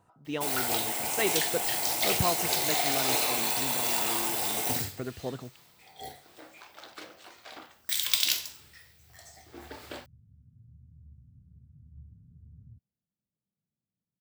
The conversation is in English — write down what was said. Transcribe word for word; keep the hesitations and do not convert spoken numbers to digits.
the only way we can say this, but other politicians making money from from for their political.